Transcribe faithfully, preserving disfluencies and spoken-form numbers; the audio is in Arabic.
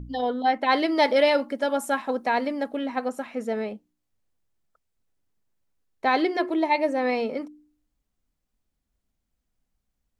لا والله اتعلمنا القرايه والكتابه صح، وتعلمنا كل حاجه صح زمان. تعلمنا كل حاجه زمان انت.